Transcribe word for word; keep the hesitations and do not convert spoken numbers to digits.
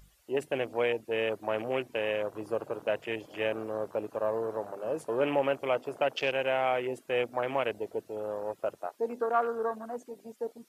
Este nevoie de mai multe resorturi de acest gen pe litoralul românesc. În momentul acesta cererea este mai mare decât oferta. Pe litoralul românesc există